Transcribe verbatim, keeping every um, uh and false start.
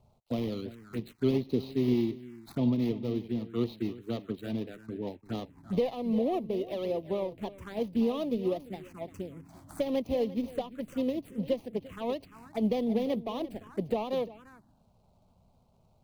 players. It's great to see so many of those universities represented at the World Cup. There are more Bay Area World Cup ties beyond the U S national team. San Mateo youth soccer teammates Jessica Cowart and then Rena Bonta, the daughter of